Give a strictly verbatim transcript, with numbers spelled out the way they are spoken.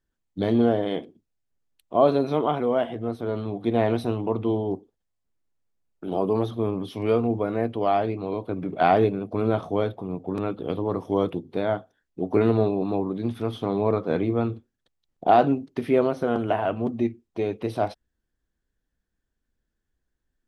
مع ان اه زي نظام اهل واحد مثلا وكده، يعني مثلا برضو الموضوع مثلا كنا صبيان وبنات وعادي، الموضوع كان بيبقى عادي لان كلنا اخوات، كنا كلنا يعتبر اخوات وبتاع، وكلنا مو- مولودين في نفس العمارة تقريبا. قعدت فيها مثلا لمدة تسع